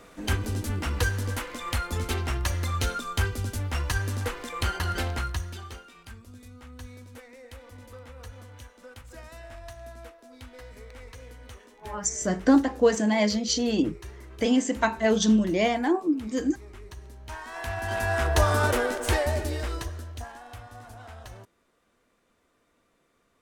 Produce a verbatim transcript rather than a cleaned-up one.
Nossa, tanta coisa, né? A gente tem esse papel de mulher, não, d-